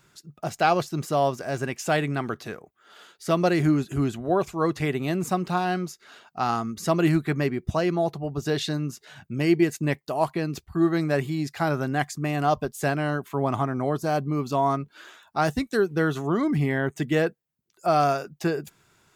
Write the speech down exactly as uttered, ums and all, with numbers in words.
establish themselves as an exciting number two, somebody who's, who's worth rotating in sometimes, um, somebody who could maybe play multiple positions. Maybe it's Nick Dawkins proving that he's kind of the next man up at center for when Hunter Norzad moves on. I think there there's room here to get uh, to